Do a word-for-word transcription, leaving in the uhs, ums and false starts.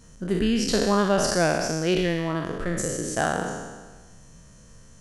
The bees took one of us grubs and laid her in one of the princess's cells.